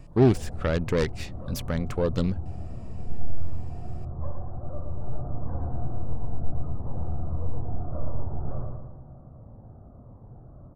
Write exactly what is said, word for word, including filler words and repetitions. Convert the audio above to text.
"Ruth!" cried Drake, and sprang toward them.